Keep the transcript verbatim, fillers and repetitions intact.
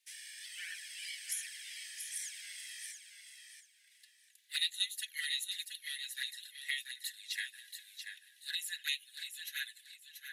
When it comes to artists, when it comes to artists, how do you compare them to each other? To each other? What is it like? What is it trying to do?